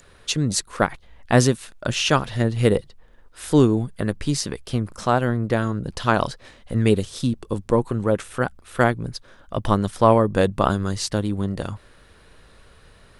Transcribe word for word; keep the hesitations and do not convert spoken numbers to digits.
chimneys cracked, as if a shot had hit it, flew, and a piece of it came clattering down the tiles and made a heap of broken red fra- fragments upon the flower bed by my study window.